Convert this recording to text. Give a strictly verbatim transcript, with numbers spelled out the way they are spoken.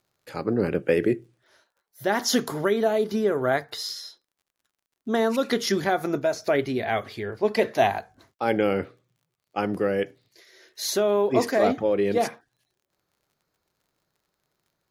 Kamen Rider, baby. That's a great idea, Rex. Man, look at you having the best idea out here. Look at that. I know. I'm great. So, Please okay. Clap, audience. Yeah.